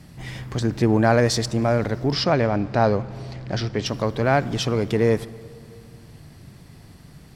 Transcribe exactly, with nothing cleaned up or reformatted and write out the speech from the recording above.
Pues el tribunal ha desestimado el recurso, ha levantado la suspensión cautelar y eso lo que quiere decir